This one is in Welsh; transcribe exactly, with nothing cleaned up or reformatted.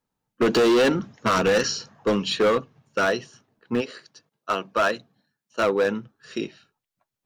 Blodeuyn, Mharis, Bownsio, Ddaeth, Cnicht, Alpau, Thawen, Chyff.